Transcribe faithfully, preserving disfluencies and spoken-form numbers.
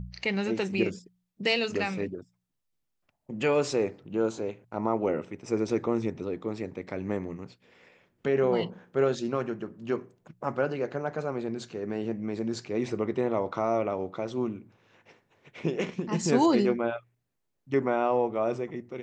Que no se te Sí, yo, olvide. sé, De los yo sé, Grammy. yo sé. Yo sé, yo sé, I'm aware of it, soy, soy consciente, soy consciente, calmémonos. Pero, Bueno, pero sí, no, yo, yo, yo, apenas llegué acá en la casa me dicen, es que, me, dije- me dicen, es que, "Ay, ¿usted por qué tiene la boca, la boca azul?" Y es que yo azul. me, yo me he abogado de ese Gatorade.